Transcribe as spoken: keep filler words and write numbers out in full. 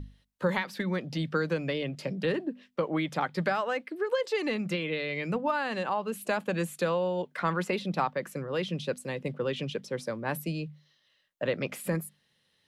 perhaps we went deeper than they intended, but we talked about like religion and dating and the one and all this stuff that is still conversation topics in relationships. And I think relationships are so messy that it makes sense.